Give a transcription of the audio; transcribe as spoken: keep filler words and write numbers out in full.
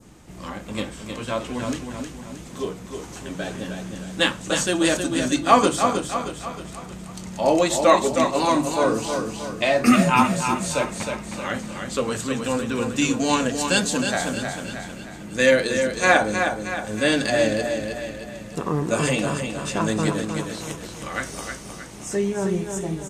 All right, again, again push out towards me. Good, good. And back then, back then. Now, let's say we have to do the other side. Always start with the arm first, add the opposite second. All right, all right. So if we're going to do a D one extension pattern, there is the pattern, and then add the hang, and then get it, get it. All right, all right, all right. So you're on the extension.